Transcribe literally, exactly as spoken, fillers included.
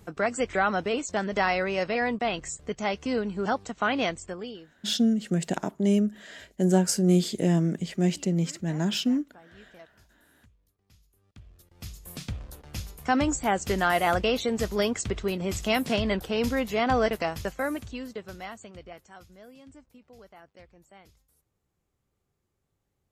A Brexit drama based on the diary of Aaron Banks, the tycoon who helped to finance the leave. Ich möchte abnehmen, dann sagst du nicht, ähm, ich möchte nicht mehr naschen. Cummings has denied allegations of links between his campaign and Cambridge Analytica, the firm accused of amassing the debt of millions of people without their consent.